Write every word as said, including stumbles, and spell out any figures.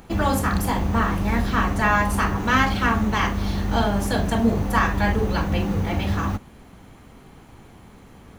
โปรสามแสนบาทเนี่ยค่ะจะสามารถทำแบบเอ่อเสริมจมูกจากกระดูกหลังใบหูได้ไหมคะ